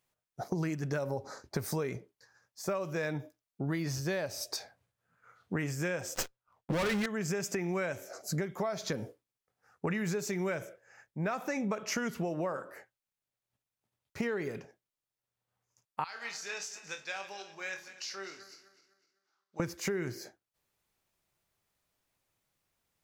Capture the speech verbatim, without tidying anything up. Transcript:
lead the devil to flee. So then, resist. Resist. What are you resisting with? It's a good question. What are you resisting with? Nothing but truth will work. Period. I resist the devil with truth. With truth.